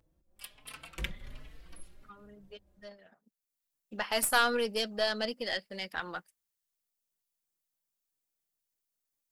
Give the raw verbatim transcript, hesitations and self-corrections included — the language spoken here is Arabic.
عمرو دياب ده، بحس عمرو دياب ده ملك الألفينات عامة.